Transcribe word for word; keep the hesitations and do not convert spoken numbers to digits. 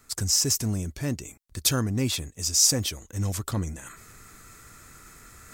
is consistently impending, determination is essential in overcoming them.